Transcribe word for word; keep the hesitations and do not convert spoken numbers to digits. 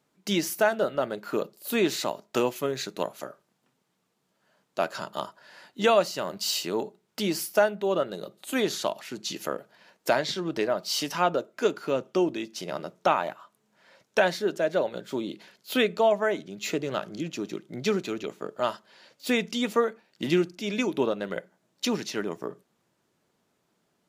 第三的那门课最少得分是多少分？大家看啊，要想求第三多的那个最少是几分，咱是不是得让其他的各科都得尽量的大呀？但是在这我们要注意，最高分已经确定了，你是九十九，你就是九十九分，是吧？最低分也就是第六多的那门就是七十六分。